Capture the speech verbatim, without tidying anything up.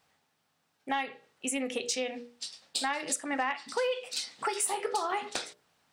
No, he's in the kitchen. No, he's coming back. Quick, quick, say goodbye.